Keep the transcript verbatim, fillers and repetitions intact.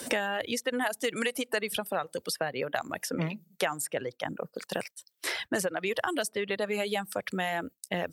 Just i den här studien, men det tittade ju framförallt på Sverige och Danmark som mm. är ganska lika ändå kulturellt. Men sen har vi gjort andra studier där vi har jämfört med eh,